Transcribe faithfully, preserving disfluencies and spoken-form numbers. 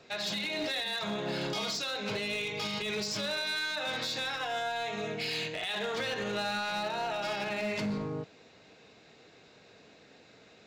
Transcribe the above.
Crashing down on a Sunday in the sunshine at a red light.